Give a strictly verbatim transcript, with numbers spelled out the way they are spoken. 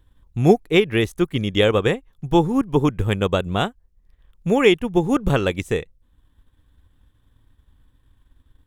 মোক এই ড্ৰেছটো কিনি দিয়াৰ বাবে বহুত বহুত ধন্যবাদ, মা! মোৰ এইটো বহুত ভাল লাগিছে।